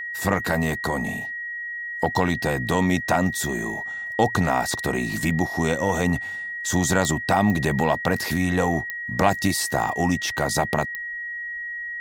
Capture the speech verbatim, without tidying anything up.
Frkanie koní. Okolité domy tancujú. Okná, z ktorých vybuchuje oheň, sú zrazu tam, kde bola pred chvíľou blatistá ulička zaprat...